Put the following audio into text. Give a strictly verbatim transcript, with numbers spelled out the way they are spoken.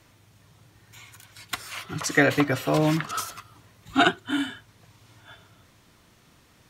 I have to get a bigger phone.